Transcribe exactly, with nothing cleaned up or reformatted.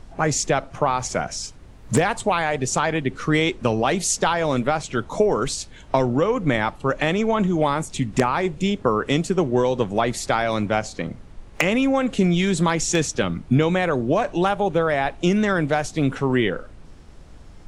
step-by-step process. That's why I decided to create the Lifestyle Investor course, a roadmap for anyone who wants to dive deeper into the world of lifestyle investing. Anyone can use my system, no matter what level they're at in their investing career.